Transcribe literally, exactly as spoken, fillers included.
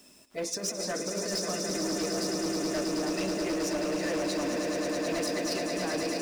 Estos sacerdotes contribuyeron significativamente al desarrollo de los hombres, en especial en la